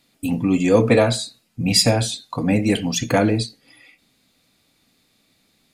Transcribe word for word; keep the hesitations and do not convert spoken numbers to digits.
Incluye óperas, misas, comedias musicales